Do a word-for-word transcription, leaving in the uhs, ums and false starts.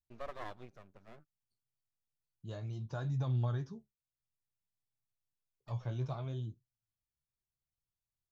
درجة عبيطة، انت فاهم. يعني البتاع دي دمرته او خليته عامل